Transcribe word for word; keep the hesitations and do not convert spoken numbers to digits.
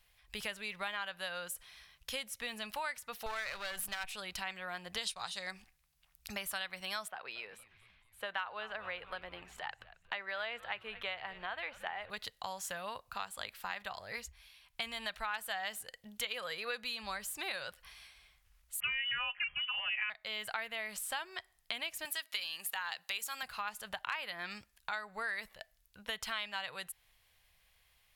because we'd run out of those kids' spoons and forks before it was naturally time to run the dishwasher based on everything else that we use. So that was a rate limiting step. I realized I could get another set, which also cost like five dollars, and then the process daily would be more smooth. So is, are there some inexpensive things that, based on the cost of the item, are worth the time that it would